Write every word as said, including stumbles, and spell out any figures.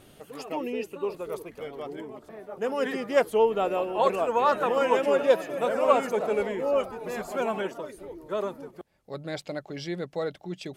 Što niste došli da ga slikate? Nemoj ti djecu ovdje da odrlate. Od Hrvata nemoj djecu. Na hrvatskoj televiziji. Mislim, sve namještali. Garantujem. Od meštana koji žive pored kuće u